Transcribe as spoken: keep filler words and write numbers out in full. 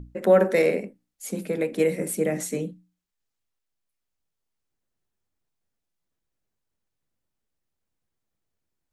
deporte, si es que le quieres decir así.